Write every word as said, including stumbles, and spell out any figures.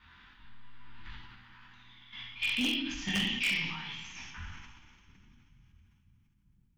Фильм с Рэйчел Вайс.